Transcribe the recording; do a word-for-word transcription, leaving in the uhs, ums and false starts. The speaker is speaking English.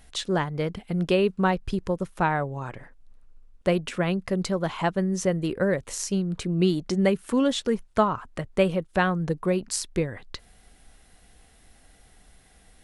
landed and gave my people the firewater. They drank until the heavens and the earth seemed to meet, and they foolishly thought that they had found the Great Spirit.